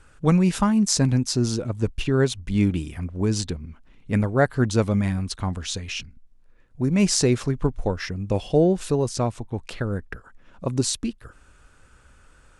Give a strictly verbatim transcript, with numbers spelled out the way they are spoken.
When we find sentences of the purest beauty and wisdom in the records of a man's conversation, we may safely proportion the whole philosophical character of the speaker.